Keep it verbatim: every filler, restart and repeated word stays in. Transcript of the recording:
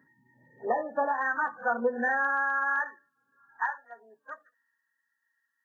ليس لها مصدر للمال الذي